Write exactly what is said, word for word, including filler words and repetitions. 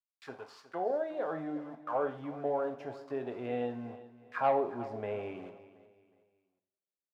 to the story, or are you are you more interested in how it was made?